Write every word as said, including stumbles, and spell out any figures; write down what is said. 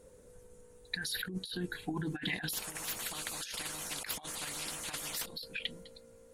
Das Flugzeug wurde bei der ersten Luftfahrtausstellung in Grand Palais in Paris ausgestellt.